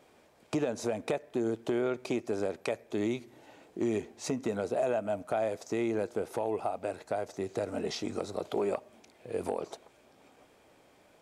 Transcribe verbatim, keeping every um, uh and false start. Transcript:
kilencvenkettőtől kétezer-kettőig ő szintén az el em em Kft., illetve Faulhaber Kft. Termelési igazgatója volt.